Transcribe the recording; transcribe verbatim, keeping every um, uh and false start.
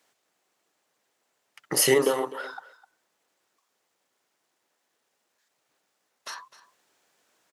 Sí, no.